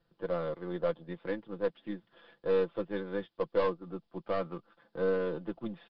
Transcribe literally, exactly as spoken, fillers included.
terá realidades diferentes, mas é preciso uh, fazer este papel de deputado uh, de conhecer